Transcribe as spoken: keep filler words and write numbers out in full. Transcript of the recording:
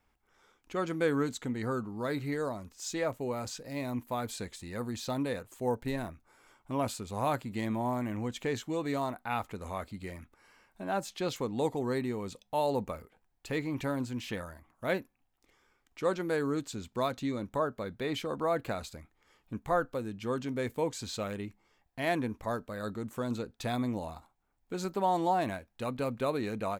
Georgian Bay Roots can be heard right here on C F O S A M five sixty every Sunday at four p.m., unless there's a hockey game on, in which case we'll be on after the hockey game. And that's just what local radio is all about, taking turns and sharing, right? Georgian Bay Roots is brought to you in part by Bayshore Broadcasting, in part by the Georgian Bay Folk Society, and in part by our good friends at Tamming Law. Visit them online at w w w dot